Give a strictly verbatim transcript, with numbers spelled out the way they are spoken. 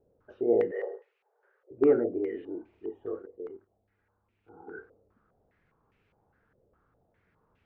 saying that abilities and this sort of thing. Uh,